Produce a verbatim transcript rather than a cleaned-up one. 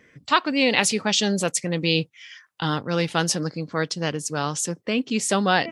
talk with you and ask you questions. That's going to be uh, really fun. So I'm looking forward to that as well. So thank you so much.